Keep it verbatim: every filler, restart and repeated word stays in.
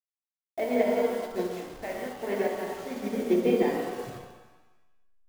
Elle est la seule distinction faite pour les affaires civiles et pénales.